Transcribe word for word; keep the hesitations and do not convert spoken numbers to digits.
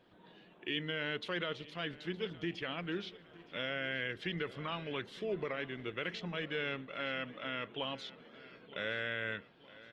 In uh, tweeduizend vijfentwintig, dit jaar dus, uh, vinden voornamelijk voorbereidende werkzaamheden uh, uh, plaats. Uh,